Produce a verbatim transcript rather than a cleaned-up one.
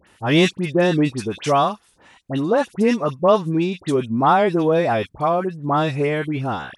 I emptied them into the trough, and left him above me to admire the way I parted my hair behind.